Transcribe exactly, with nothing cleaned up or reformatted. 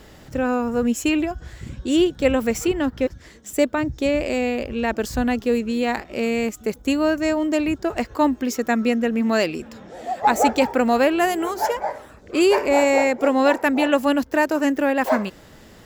nuestros domicilios y que los vecinos que sepan que eh, la persona que hoy día es testigo de un delito es cómplice también del mismo delito. Así que es promover la denuncia y eh, promover también los buenos tratos dentro de la familia.